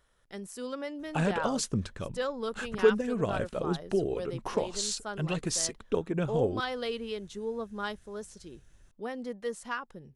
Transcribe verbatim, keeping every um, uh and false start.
And Suleiman bin I had Daud, asked them to come, still looking but when they arrived I was bored and cross and like a said, sick dog in a hole. Oh, my lady and jewel of my felicity, when did this happen?